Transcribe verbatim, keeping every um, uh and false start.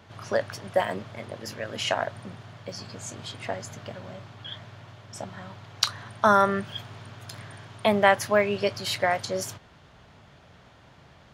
clipped then, and it was really sharp. As you can see, she tries to get away somehow. Um, and that's where you get your scratches.